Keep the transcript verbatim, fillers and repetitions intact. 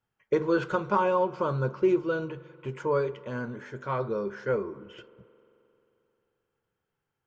It was compiled from the Cleveland, Detroit, and Chicago shows.